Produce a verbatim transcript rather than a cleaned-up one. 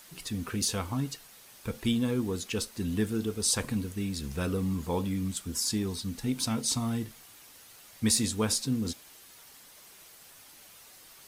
to increase her height. Peppino was just delivered of a second of these vellum volumes with seals and tapes outside. Missus Weston was